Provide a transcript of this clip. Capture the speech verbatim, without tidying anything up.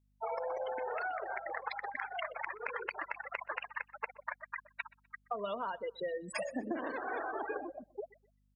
Aloha, bitches.